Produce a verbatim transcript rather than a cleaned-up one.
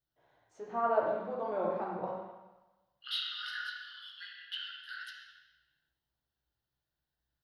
其他的一部都没有看过。